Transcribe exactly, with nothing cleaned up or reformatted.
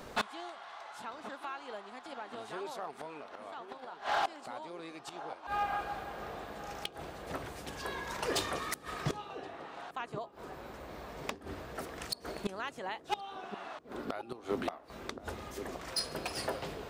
已经强势发力了。你看这把就已经上风了，是吧？上风了，这个球打丢了一个机会。发球，拧拉起来，难度是比较。